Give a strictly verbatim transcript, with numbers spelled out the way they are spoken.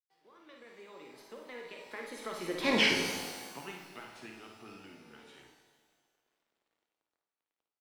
One member of the audience thought they would get Francis Rossi's attention by batting a balloon at him.